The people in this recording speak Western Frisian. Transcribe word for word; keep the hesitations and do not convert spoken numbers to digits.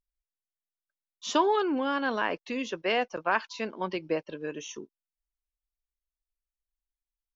Sân moannen lei ik thús op bêd te wachtsjen oant ik better wurde soe.